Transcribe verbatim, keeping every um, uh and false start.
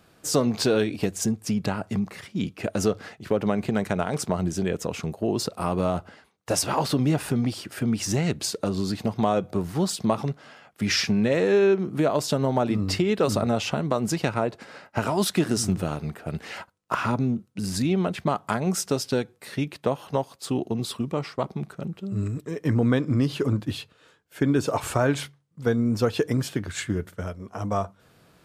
Und äh, jetzt sind sie da im Krieg. Also ich wollte meinen Kindern keine Angst machen, die sind ja jetzt auch schon groß, aber das war auch so mehr für mich, für mich selbst. Also sich nochmal bewusst machen, wie schnell wir aus der Normalität, mhm. aus einer scheinbaren Sicherheit herausgerissen mhm. werden können. Haben Sie manchmal Angst, dass der Krieg doch noch zu uns rüberschwappen könnte? Im Moment nicht und ich finde es auch falsch, wenn solche Ängste geschürt werden. Aber